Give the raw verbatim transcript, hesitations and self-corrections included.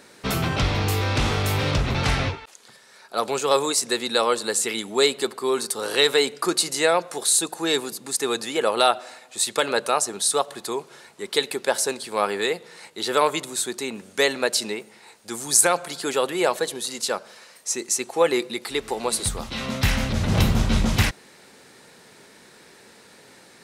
Alors bonjour à vous, ici David Laroche de la série Wake Up Call, votre réveil quotidien pour secouer et booster votre vie. Alors là, je ne suis pas le matin, c'est le soir plutôt. Il y a quelques personnes qui vont arriver et j'avais envie de vous souhaiter une belle matinée, de vous impliquer aujourd'hui. Et en fait, je me suis dit, tiens, c'est quoi les, les clés pour moi ce soir ?